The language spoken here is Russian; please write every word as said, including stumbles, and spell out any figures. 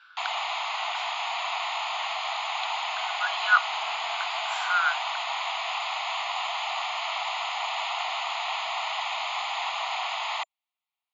Ты моя умница.